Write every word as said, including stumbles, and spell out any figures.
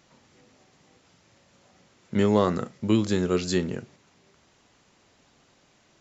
милана был день рождения